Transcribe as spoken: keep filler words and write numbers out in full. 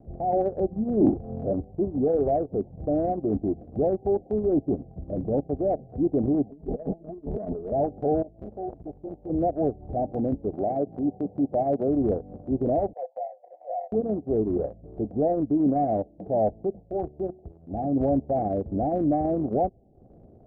power of you and see your life expand into joyful creation. And don't forget, you can hear on the Alto People's Distinction Network, compliments of Live three sixty-five Radio. You can also find Women's Radio. To join B now, call six four six, nine one five, nine nine one.